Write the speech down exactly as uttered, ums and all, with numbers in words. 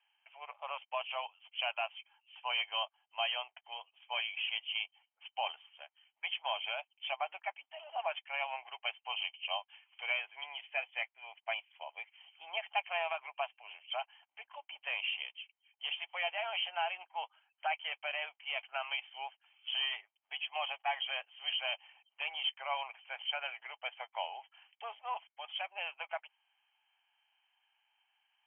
twór rozpoczął sprzedaż swojego majątku, swoich sieci w Polsce. Być może trzeba dokapitalizować Krajową Grupę Spożywczą, która jest w Ministerstwie Aktywów Państwowych i niech ta Krajowa Grupa Spożywcza wykupi tę sieć. Jeśli pojawiają się na rynku takie perełki jak Namysłów, czy być może także słyszę Danish Crown chce sprzedać Grupę Sokołów, to znów potrzebne jest dokapitalizowanie